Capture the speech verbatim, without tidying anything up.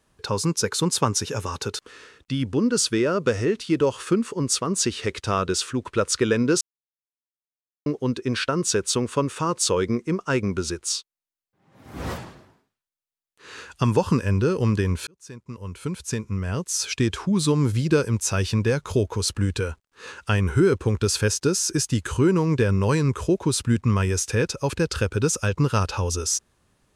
zweitausendsechsundzwanzig erwartet. Die Bundeswehr behält jedoch fünfundzwanzig Hektar des Flugplatzgeländes und Instandsetzung von Fahrzeugen im Eigenbesitz. Am Wochenende um den vierzehnten und fünfzehnten März steht Husum wieder im Zeichen der Krokusblüte. Ein Höhepunkt des Festes ist die Krönung der neuen Krokusblütenmajestät auf der Treppe des Alten Rathauses.